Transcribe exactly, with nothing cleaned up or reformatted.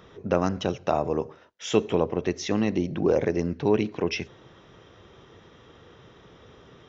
davanti al tavolo, sotto la protezione dei due Redentori crocefissi.